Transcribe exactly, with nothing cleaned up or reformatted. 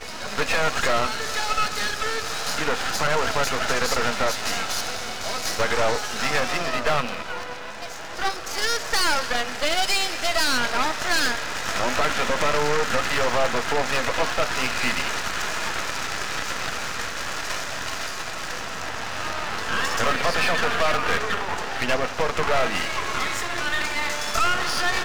Zwycięska. Ile wspaniałych meczów w tej reprezentacji zagrał Zinedine Zidane. From two thousand, Zinedine Zidane of France. On także dotarł do Kijowa dosłownie w ostatniej chwili. Rok dwa tysiące czwarty. Finały w Portugalii.